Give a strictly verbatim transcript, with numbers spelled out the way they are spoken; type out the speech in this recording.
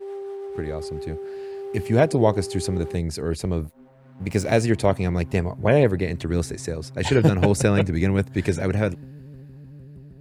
Pretty awesome too. If you had to walk us through some of the things or some of, because as you're talking, I'm like, damn, why did I ever get into real estate sales? I should have done wholesaling to begin with because I would have